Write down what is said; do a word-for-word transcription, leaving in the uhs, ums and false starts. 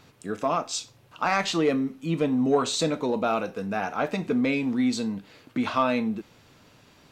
Your thoughts? I actually am even more cynical about it than that. I think the main reason behind